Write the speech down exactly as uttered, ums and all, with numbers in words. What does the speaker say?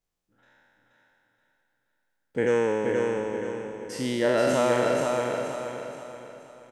Pero, pero, si al azar,